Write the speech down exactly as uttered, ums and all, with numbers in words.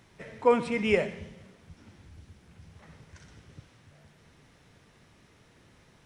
consigliere.